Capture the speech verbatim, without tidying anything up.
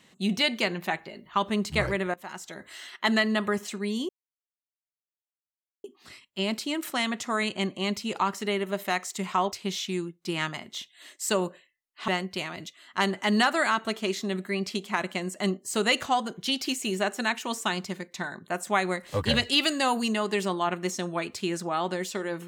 You did get infected, helping to get right. rid of it faster. And then number three, anti-inflammatory and antioxidative effects to help tissue damage. So prevent damage. And another application of green tea catechins, and so they call them G T Cs. That's an actual scientific term. That's why we're, okay. even even though we know there's a lot of this in white tea as well, there's sort of